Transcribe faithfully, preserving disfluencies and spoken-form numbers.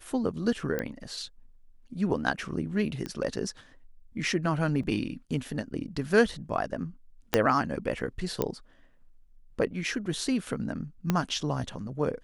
full of literariness. You will naturally read his letters. You should not only be infinitely diverted by them, there are no better epistles, but you should receive from them much light on the work.